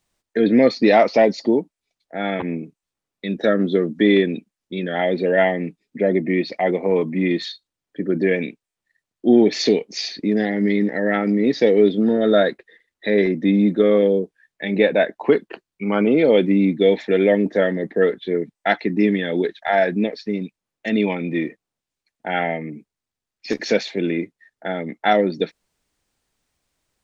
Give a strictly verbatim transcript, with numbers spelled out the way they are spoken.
it was mostly outside school. Um, in terms of being, you know, I was around drug abuse, alcohol abuse, people doing all sorts, you know what I mean, around me. So it was more like, hey, do you go and get that quick money, or do you go for the long-term approach of academia, which I had not seen anyone do um, successfully? Um, I was the